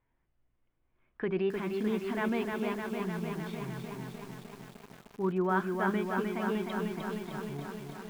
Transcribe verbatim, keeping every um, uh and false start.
그들이 단순히 사람을 계약하는 것이 오류와 흑암을 세상에 전했다.